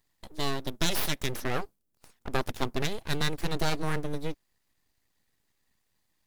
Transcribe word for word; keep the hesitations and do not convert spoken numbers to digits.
the, the basic intro about the company, and then kind of dive more into the details.